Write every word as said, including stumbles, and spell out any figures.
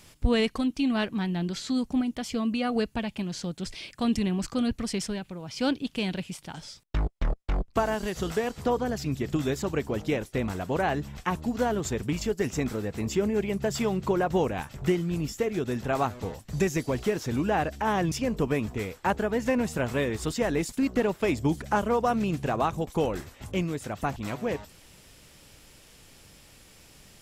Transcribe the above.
puede continuar mandando su documentación vía web para que nosotros continuemos con el proceso de aprobación y queden registrados. Para resolver todas las inquietudes sobre cualquier tema laboral, acuda a los servicios del Centro de Atención y Orientación Colabora, del Ministerio del Trabajo, desde cualquier celular al ciento veinte, a través de nuestras redes sociales, Twitter o Facebook, arroba Mintrabajocol, en nuestra página web